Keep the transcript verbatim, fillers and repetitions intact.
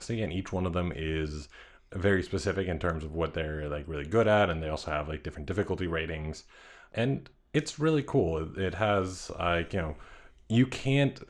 So again, each one of them is very specific in terms of what they're like really good at, and they also have like different difficulty ratings, and it's really cool. It has like, you know, you can't